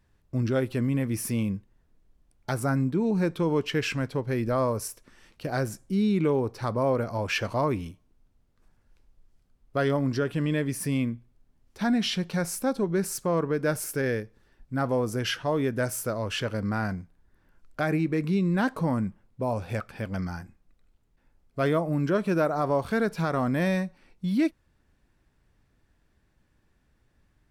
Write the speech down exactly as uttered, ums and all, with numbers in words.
اونجایی که می نویسین از اندوه تو و چشم تو پیداست که از ایل و تبار عاشقایی. و یا اونجا که می نویسین تن شکستت و بسپار به دست نوازش های دست عاشق من، غریبگی نکن با حق حق من. و یا اونجا که در اواخر ترانه یک